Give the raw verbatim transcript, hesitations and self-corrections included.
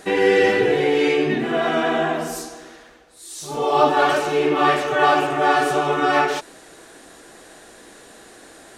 fillingness, so that he might grant resurrection